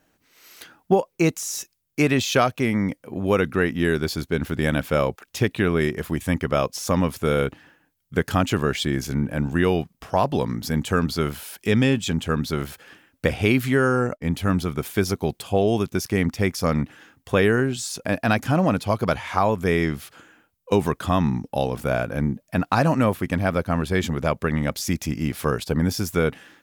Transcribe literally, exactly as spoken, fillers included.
Well, it's it is shocking what a great year this has been for the N F L, particularly if we think about some of the the controversies and, and real problems in terms of image, in terms of behavior, in terms of the physical toll that this game takes on players. And, and I kind of want to talk about how they've overcome all of that. And and I don't know if we can have that conversation without bringing up C T E first. I mean, this is the